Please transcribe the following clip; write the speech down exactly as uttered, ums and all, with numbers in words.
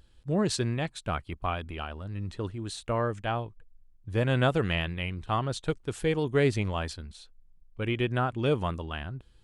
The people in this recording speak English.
Morrison next occupied the island until he was starved out. Then another man named Thomas took the fatal grazing license, but he did not live on the land.